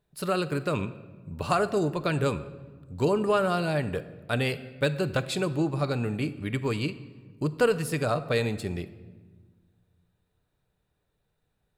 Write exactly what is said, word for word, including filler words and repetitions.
సంవత్సరాల క్రితం, భారత ఉపఖండం గోండ్వానాల్యాండ్ అనే పెద్ద దక్షిణ భూభాగం నుండి విడిపోయి ఉత్తర దిశగా పయనించింది.